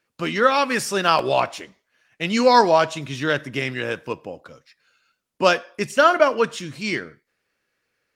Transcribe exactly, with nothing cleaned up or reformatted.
but you're obviously not watching. And you are watching because you're at the game, you're the head football coach. But it's not about what you hear.